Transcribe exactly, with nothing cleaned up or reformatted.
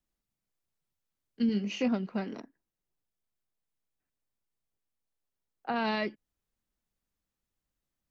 嗯，是很困难。呃，